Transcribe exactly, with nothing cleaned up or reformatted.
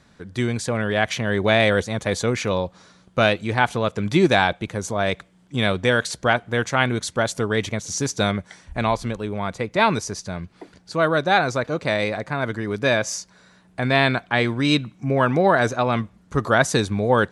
doing so in a reactionary way or as antisocial, but you have to let them do that because, like, you know, they're express they're trying to express their rage against the system and ultimately want to take down the system. So I read that and I was like, okay, I kind of agree with this. And then I read more and more as L M progresses more